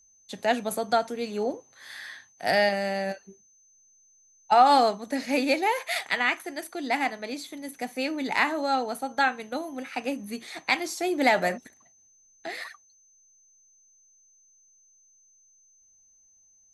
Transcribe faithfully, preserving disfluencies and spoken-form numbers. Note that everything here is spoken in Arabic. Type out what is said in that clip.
شربتهاش بصدع طول اليوم. اه. آه، متخيله. انا عكس الناس كلها، انا ماليش في النسكافيه والقهوه واصدع منهم والحاجات دي. انا الشاي بلبن.